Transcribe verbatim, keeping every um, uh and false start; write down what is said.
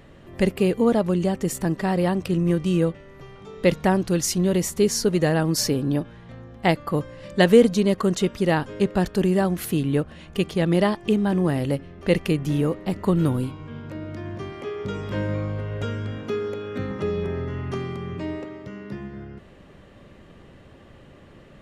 perché ora vogliate stancare anche il mio Dio? Pertanto il Signore stesso vi darà un segno. Ecco, la Vergine concepirà e partorirà un figlio che chiamerà Emanuele, perché Dio è con noi.